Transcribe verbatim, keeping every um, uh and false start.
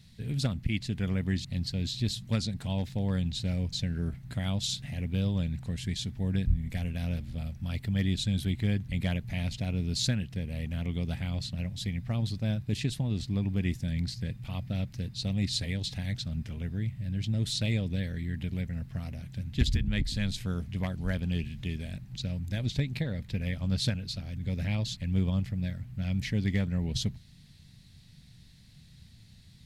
It was on pizza deliveries, and so it just wasn't called for, and so Senator Kraus had a bill, and of course we support it and got it out of uh, my committee as soon as we could and got it passed out of the Senate today. Now it'll go to the House, and I don't see any problems with that. But it's just one of those little bitty things that pop up that suddenly sales tax on delivery, and there's no sale there. You're delivering a product, and it just didn't make sense for Department of Revenue to do that. So that was taken care of today on the Senate side, and go to the House and move on from there. Now, I'm sure the governor will support